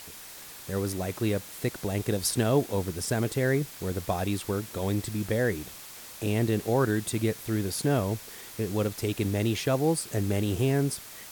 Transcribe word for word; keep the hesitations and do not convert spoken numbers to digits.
There was likely a thick blanket of snow over the cemetery where the bodies were going to be buried. And in order to get through the snow, it would have taken many shovels and many hands